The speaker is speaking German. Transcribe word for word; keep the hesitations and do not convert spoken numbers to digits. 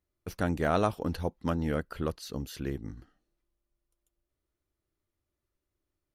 Wolfgang Gerlach und Hauptmann Jörg Klotz ums Leben.